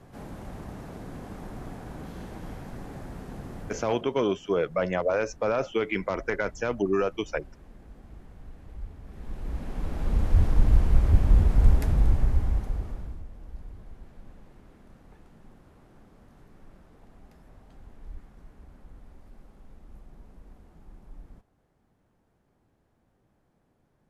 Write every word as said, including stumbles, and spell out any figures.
Ezagutuko duzue, baina badaezpada zuekin partekatzea bururatu zait.